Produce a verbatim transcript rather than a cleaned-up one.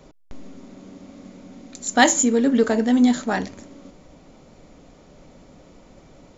спасибо люблю когда меня хвалят